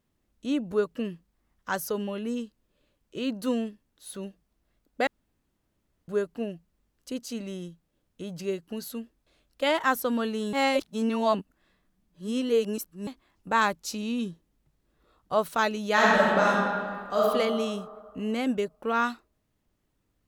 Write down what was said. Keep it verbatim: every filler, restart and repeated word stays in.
Ibuekun asomoli idunsu buekun chichili ijigekunsu ke asomoli inyom hile bachi ofali yadegba ofleli nembekra